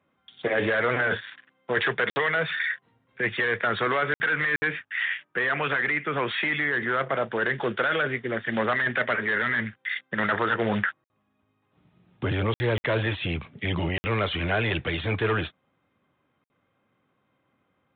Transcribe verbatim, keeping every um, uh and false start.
Se hallaron las ocho personas, de quienes tan solo hace tres meses pedíamos a gritos auxilio y ayuda para poder encontrarlas y que lastimosamente aparecieron en, en una fosa común. Pues yo no sé, alcalde, si el gobierno nacional y el país entero les